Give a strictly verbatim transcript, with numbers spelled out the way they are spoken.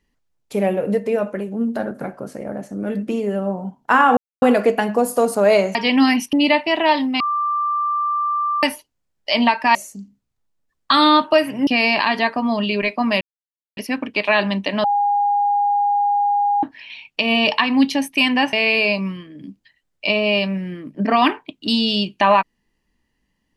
Que era lo, yo te iba a preguntar otra cosa y ahora se me olvidó. Ah, bueno, ¿qué tan costoso es? Oye, no, es que mira que realmente en la calle, ah, pues que haya como un libre comercio, porque realmente no. Eh, hay muchas tiendas de mm, em, ron y tabaco.